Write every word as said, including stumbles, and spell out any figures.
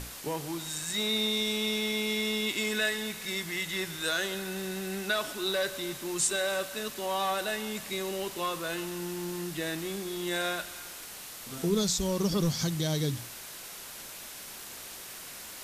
وهزي إليك بجذع النخلة تساقط عليك رطبا جنيا. ولا صور روح حقا